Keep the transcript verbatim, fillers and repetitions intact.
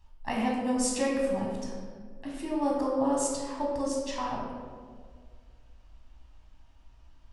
I have no strength left. I feel like a lost, helpless child.